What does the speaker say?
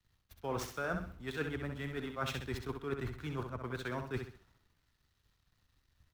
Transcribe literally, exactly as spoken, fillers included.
w Polsce, jeżeli nie będziemy mieli właśnie tej struktury tych klinów napowietrzających